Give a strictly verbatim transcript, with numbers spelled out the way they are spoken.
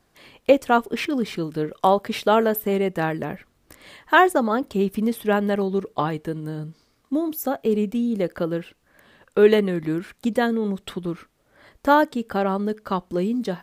Etraf ışıl ışıldır, alkışlarla seyrederler. Her zaman keyfini sürenler olur aydınlığın. Mumsa eridiğiyle kalır. Ölen ölür, giden unutulur. Ta ki karanlık kaplayınca